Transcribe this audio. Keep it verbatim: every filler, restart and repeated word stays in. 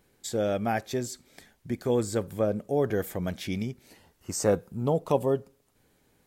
uh, matches because of an order from Mancini. He said no covered